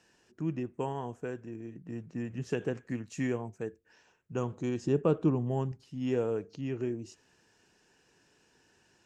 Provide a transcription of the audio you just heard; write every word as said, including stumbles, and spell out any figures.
Tout dépend en fait de, de- de- d'une certaine culture en fait. Donc, euh, c'est pas tout le monde qui, euh, qui réussit